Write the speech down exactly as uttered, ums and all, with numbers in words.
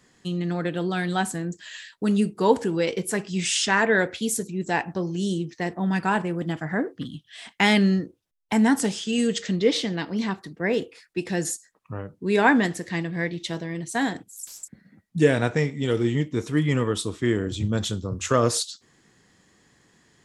in order to learn lessons. When you go through it, it's like you shatter a piece of you that believed that, oh my God, they would never hurt me. And, and that's a huge condition that we have to break, because right. we are meant to kind of hurt each other in a sense. Yeah. And I think, you know, the, the three universal fears, you mentioned them: trust,